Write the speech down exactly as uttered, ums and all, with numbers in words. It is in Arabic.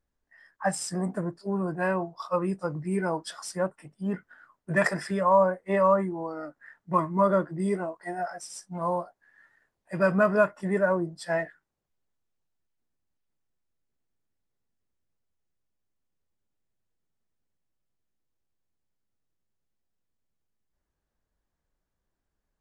حاسس اللي انت بتقوله ده وخريطة كبيرة وشخصيات كتير، وداخل فيه اه اي اي وبرمجة كبيرة وكده، حاسس ان هو هيبقى بمبلغ كبير قوي، مش عارف.